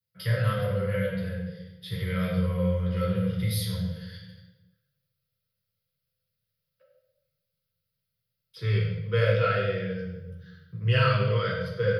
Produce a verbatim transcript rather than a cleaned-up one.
Chi è al Napoli ovviamente si è rivelato un giocatore fortissimo. Sì, beh, dai, eh, mi auguro, eh, spero.